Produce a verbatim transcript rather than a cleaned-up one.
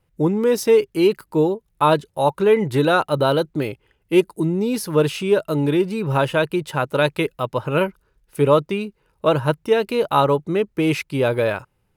उनमें से एक को आज ऑकलैंड जिला अदालत में एक उन्नीस वर्षीय अंग्रेजी भाषा की छात्रा के अपहरण, फिरौती और हत्या के आरोप में पेश किया गया।